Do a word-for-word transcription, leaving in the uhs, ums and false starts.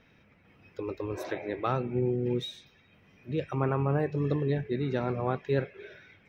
teman-teman strike-nya bagus, dia aman-aman aja teman-teman ya. Jadi jangan khawatir